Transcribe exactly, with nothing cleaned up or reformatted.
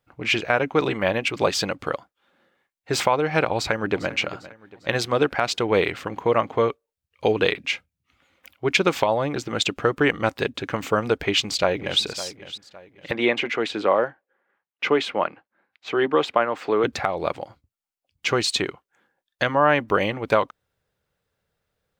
which is adequately managed with lisinopril. His father had Alzheimer's dementia, and his mother passed away from quote-unquote old age. Which of the following is the most appropriate method to confirm the patient's diagnosis? And the answer choices are: Choice one, cerebrospinal fluid tau level. Choice two, M R I brain without